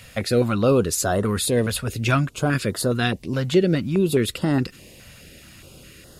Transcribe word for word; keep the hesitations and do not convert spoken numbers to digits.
overload a site or service with junk traffic so that legitimate users can't